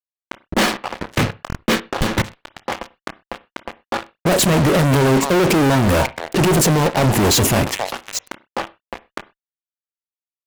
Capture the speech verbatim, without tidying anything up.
Let's make the envelope a little longer to give it a more obvious effect.